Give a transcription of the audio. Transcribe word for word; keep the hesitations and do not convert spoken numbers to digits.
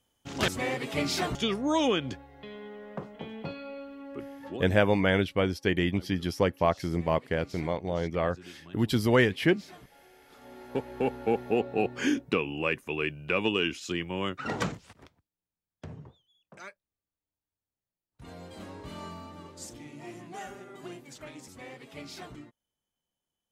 My medication just ruined. And have them managed by the state agency, just like foxes and bobcats and mountain lions are, which is the way it should. Ho, ho, ho, ho, ho. Delightfully devilish, Seymour. Skinner with his crazy medication.